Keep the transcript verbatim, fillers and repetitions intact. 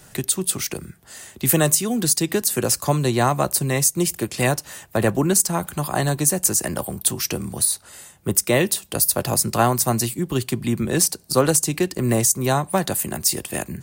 zuzustimmen. Die Finanzierung des Tickets für das kommende Jahr war zunächst nicht geklärt, weil der Bundestag noch einer Gesetzesänderung zustimmen muss. Mit Geld, das zweitausenddreiundzwanzig übrig geblieben ist, soll das Ticket im nächsten Jahr weiterfinanziert werden.